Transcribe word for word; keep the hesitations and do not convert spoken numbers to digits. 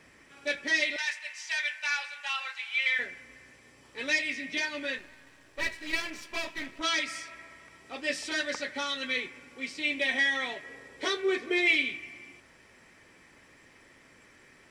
that pay less than seven thousand dollars a year. And ladies and gentlemen, that's the unspoken price of this service economy we seem to herald. Come with me